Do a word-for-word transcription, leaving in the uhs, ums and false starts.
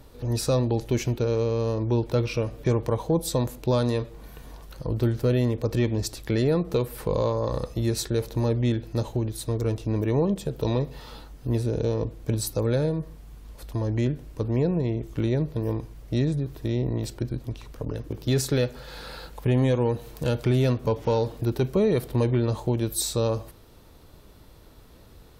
Nissan был точно был также первопроходцем в плане удовлетворения потребностей клиентов. Если автомобиль находится на гарантийном ремонте, то мы предоставляем автомобиль подменный, и клиент на нем ездит и не испытывает никаких проблем. Если, к примеру, клиент попал в ДТП, и автомобиль находится